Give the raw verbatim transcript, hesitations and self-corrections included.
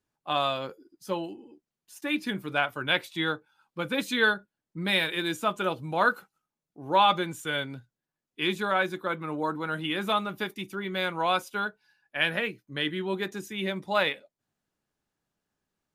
Uh, so stay tuned for that for next year. But this year, man, it is something else. Mark Robinson is your Isaac Redman Award winner. He is on the fifty-three man roster. And hey, maybe we'll get to see him play.